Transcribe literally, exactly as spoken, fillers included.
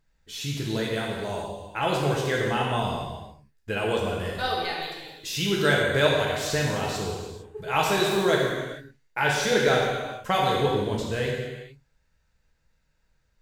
she could lay down the law. I was more scared of my mom than I was my dad. Oh, yeah, me too. She would grab a belt like a samurai sword. But I'll say this for the record, I should have got probably a whooping once a day.